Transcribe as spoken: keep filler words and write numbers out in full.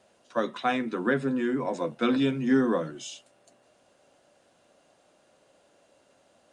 proclaimed a revenue of a billion euros.